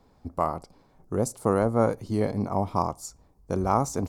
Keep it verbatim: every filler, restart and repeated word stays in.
Und Bart: Rest forever here in our hearts. The last and